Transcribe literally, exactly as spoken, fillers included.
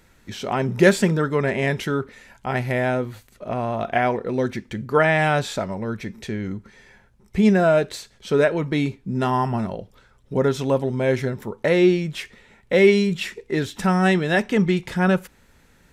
So I'm guessing they're going to answer, I have uh, allergic to grass, I'm allergic to peanuts, so that would be nominal. What is the level of measurement for age? Age is time, and that can be kind of